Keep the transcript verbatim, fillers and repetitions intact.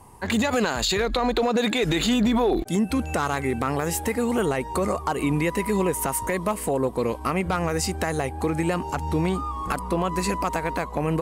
নাকি যাবে না সেটা তো আমি তোমাদেরকে দেখিয়ে দিব। কিন্তু তার আগে বাংলাদেশ থেকে হলে লাইক করো আর ইন্ডিয়া থেকে হলে সাবস্ক্রাইব বা ফলো করো। আমি বাংলাদেশি তাই লাইক করে দিলাম, আর তুমি আর তোমার দেশের পতাকাটা কমেন্ট